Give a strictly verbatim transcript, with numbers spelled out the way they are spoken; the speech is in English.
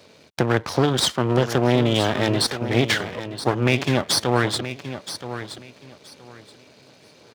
The recluse from Lithuania and his co-matron were making up stories.